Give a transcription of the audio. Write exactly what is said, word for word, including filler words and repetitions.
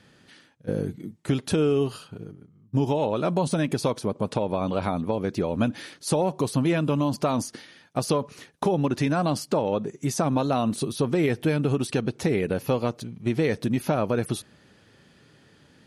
eh, kultur, moral, bara en enkel sak som att man tar varandra i hand, vad vet jag. Men saker som vi ändå någonstans, alltså kommer du till en annan stad i samma land så, så vet du ändå hur du ska bete dig, för att vi vet ungefär vad det är för